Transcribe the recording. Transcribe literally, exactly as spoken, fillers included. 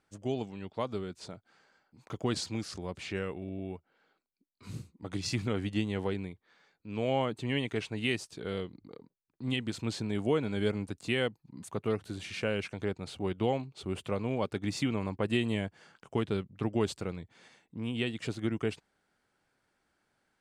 в голову не укладывается, какой смысл вообще у агрессивного ведения войны. Но, тем не менее, конечно, есть не бессмысленные войны, наверное, это те, в которых ты защищаешь конкретно свой дом, свою страну от агрессивного нападения какой-то другой страны. Не, я сейчас говорю, конечно,